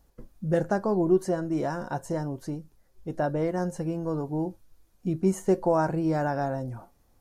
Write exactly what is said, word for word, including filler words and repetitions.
Bertako gurutze handia atzean utzi, eta beherantz egingo dugu Ipizteko harriaragaraino.